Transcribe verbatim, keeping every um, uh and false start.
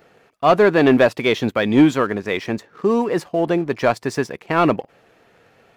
Other than investigations by news organizations, who is holding the justices accountable?